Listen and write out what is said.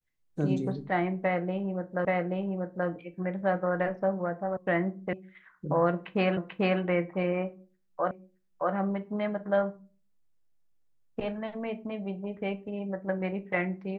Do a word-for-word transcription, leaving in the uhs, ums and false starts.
हाँ ये जी, हाँ कुछ जी। टाइम पहले ही मतलब पहले ही मतलब एक मेरे साथ और ऐसा हुआ था, फ्रेंड्स थे हम्म, और खेल खेल रहे थे। और और हम इतने मतलब खेलने में इतने बिजी थे कि मतलब मेरी फ्रेंड थी,